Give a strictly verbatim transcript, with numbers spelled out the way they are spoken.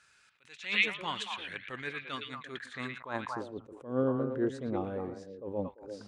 But the change of posture had permitted Duncan to exchange glances with the firm and piercing eyes of Uncas.